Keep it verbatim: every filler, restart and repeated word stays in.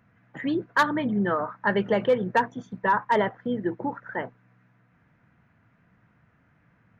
Puis Armée du Nord, avec laquelle il participa à la prise de Courtrai.